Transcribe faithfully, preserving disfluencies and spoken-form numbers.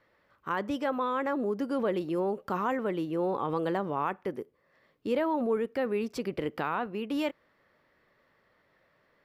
அதிகமான முதுகு வலியும் கால் வலியும் அவங்கள வாட்டுது. இரவு முழுக்க விழிச்சுக்கிட்டு இருக்கா. விடிய